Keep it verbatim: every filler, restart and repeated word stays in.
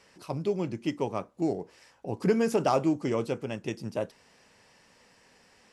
감동을 느낄 것 같고 어 그러면서 나도 그 여자분한테 진짜